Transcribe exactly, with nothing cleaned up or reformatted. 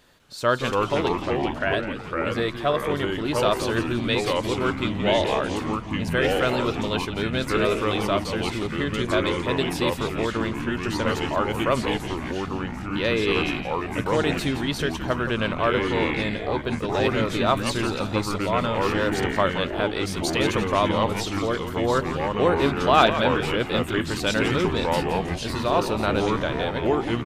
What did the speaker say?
Sergeant, Sergeant Holy Crad is a California is a police California officer who makes woodworking wall art. He's very friendly with militia movements and other police officers who appear to have a tendency for ordering three percenters art from them. Yay! According to research covered in an article in Open Vallejo, the officers of the Solano Sheriff's Department have a substantial problem with support for or implied membership in three percenters movement. This is also not a new dynamic.